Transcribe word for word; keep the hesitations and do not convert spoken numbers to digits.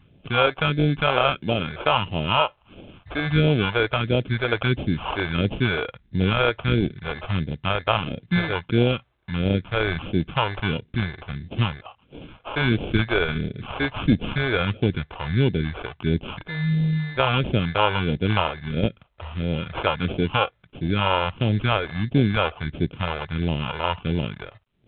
大家晚上好，今天我为大家推荐的歌曲是来自Mariah Carey演唱的《Bye Bye》。这首歌Mariah Carey是创作并演唱的，是写给失去亲人或者朋友的一首歌曲，让我想到了我的姥爷。呃，小的时候只要放假一定要回去看我的姥姥和姥爷。